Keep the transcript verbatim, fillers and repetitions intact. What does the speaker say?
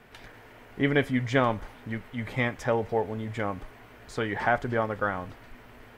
Even if you jump, you, you can't teleport when you jump. So you have to be on the ground.